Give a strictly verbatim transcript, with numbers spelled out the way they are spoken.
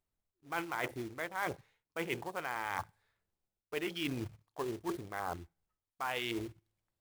มันหมายถึงแม้กระทั่งไปเห็นโฆษณาไปได้ยินคนอื่นพูดถึงมันไป